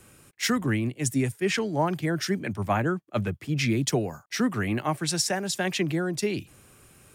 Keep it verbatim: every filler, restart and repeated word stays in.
TruGreen is the official lawn care treatment provider of the P G A Tour. TruGreen offers a satisfaction guarantee.